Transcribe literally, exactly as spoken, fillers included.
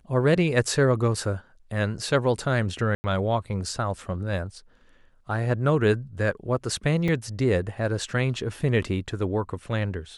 Already at Saragossa, and several times during my walking south from thence, I had noted that what the Spaniards did had a strange affinity to the work of Flanders.